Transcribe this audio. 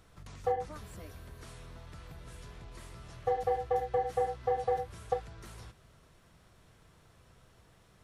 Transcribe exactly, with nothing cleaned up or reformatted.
Classic.